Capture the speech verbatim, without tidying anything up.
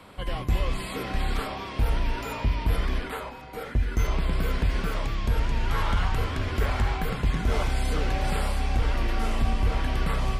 I got